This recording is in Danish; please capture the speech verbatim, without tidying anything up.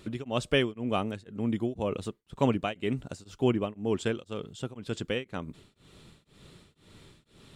De kommer også bagud nogle gange, altså nogle af de gode hold, og så, så kommer de bare igen. Altså, så scorer de bare nogle mål selv, og så, så kommer de så tilbage i kampen.